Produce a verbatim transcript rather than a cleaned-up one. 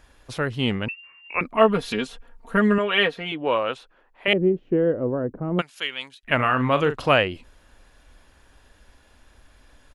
are human. On Arbutus, criminal as he was, had his share of our common feelings and our mother clay.